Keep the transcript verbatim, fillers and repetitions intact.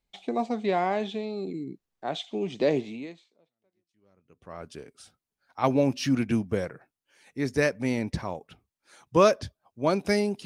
Acho que a nossa viagem, acho que uns dez dias. Out of the projects. I want you to do better. Is that being taught? But one thing